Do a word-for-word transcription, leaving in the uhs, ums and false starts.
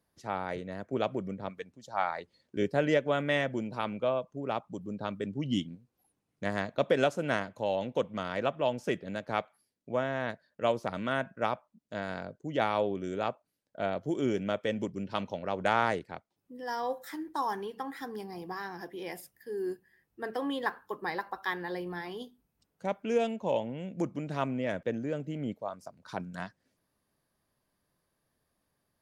ชายนะผู้รับบุตรบุญธรรมเป็นผู้ชายหรือถ้าเรียกว่าแม่บุญธรรมก็ผู้รับบุตรบุญธรรมเป็นผู้หญิงนะฮะก็เป็นลักษณะของกฎหมายรับรองสิทธิ์นะครับว่าเราสามารถรับผู้เยาว์หรือรับผู้อื่นมาเป็นบุตรบุญธรรมของเราได้ครับแล้วขั้นตอนนี้ต้องทำยังไงบ้างคะพี่เอสคือมันต้องมีหลักกฎหมายหลักประกันอะไรไหมครับเรื่องของบุตรบุญธรรมเนี่ยเป็นเรื่องที่มีความสำคัญนะ